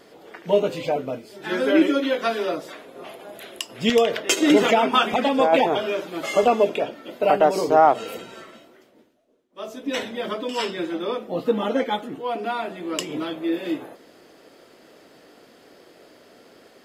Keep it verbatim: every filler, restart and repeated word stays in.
बहुत अच्छी शॉट बारिश जी होए फटा मौका फटा मौका साफ बस इतनी खत्म हो गया सदर उससे मार दे काफी ओ ना जी बस लग गए